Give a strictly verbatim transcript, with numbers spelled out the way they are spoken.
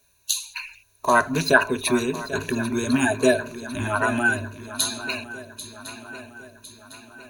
Kot dhi cako cwer i tung dwe me adek i mwaka man.